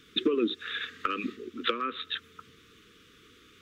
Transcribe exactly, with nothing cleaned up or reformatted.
as well as um, vast